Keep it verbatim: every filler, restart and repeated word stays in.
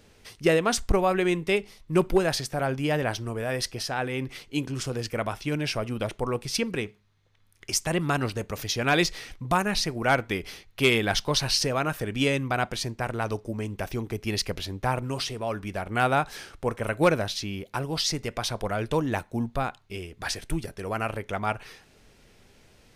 Y además probablemente no puedas estar al día de las novedades que salen, incluso desgrabaciones o ayudas, por lo que siempre estar en manos de profesionales van a asegurarte que las cosas se van a hacer bien, van a presentar la documentación que tienes que presentar, no se va a olvidar nada, porque recuerda, si algo se te pasa por alto, la culpa eh, va a ser tuya, te lo van a reclamar